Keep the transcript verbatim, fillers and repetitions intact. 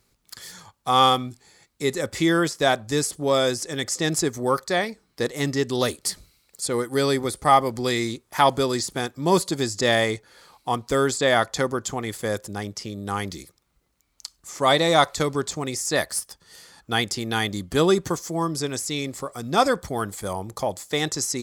Um, it appears that this was an extensive workday that ended late. So it really was probably how Billy spent most of his day on Thursday, October twenty-fifth, nineteen ninety. Friday, October twenty-sixth, nineteen ninety, Billy performs in a scene for another porn film called Fantasy